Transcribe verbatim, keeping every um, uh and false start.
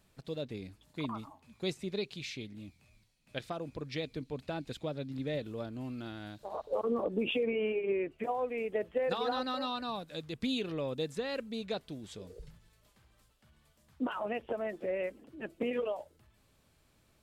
Parto da te. Quindi, questi tre chi scegli? Per fare un progetto importante, squadra di livello, eh, non... No, no, dicevi Pioli, De Zerbi... No, no, no, no, no, De Pirlo, De Zerbi, Gattuso. Ma onestamente Pirlo